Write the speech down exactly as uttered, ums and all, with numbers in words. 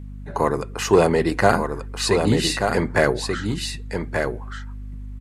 Rècord sud-americà seguix en peu. Seguix en peu.